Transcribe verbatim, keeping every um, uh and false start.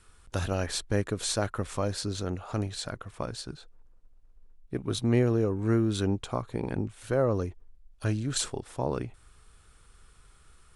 that I spake of sacrifices and honey sacrifices. It was merely a ruse in talking, and verily a useful folly.